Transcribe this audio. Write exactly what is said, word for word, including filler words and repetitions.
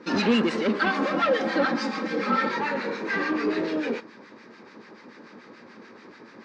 いるんですよ。あ、そうなんですか。